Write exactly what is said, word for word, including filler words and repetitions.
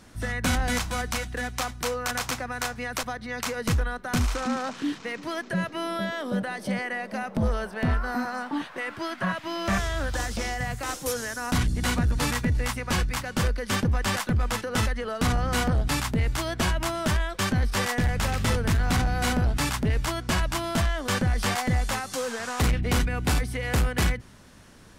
Sem dó, pode trepar, pula na pica, mas novinha safadinha que hoje tu não tá só. Vem pro tabuão da xereca pros menor. Vem pro tabuão da xereca pros menor. E não vai com o movimento em cima da pica dura, que hoje tu pode ficar tropa muito louca de loló. Vem pro tabuão da xereca pros menor. Vem pro tabuão da xereca pros menor. E meu parceiro nem